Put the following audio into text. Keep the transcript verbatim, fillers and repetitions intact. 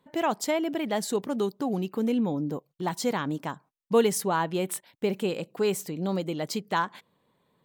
però celebre dal suo prodotto unico nel mondo, la ceramica. Bolesławiec, perché è questo il nome della città,